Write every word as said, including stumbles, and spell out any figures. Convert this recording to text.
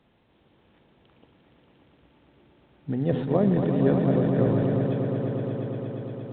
Мне с вами приятно разговаривать.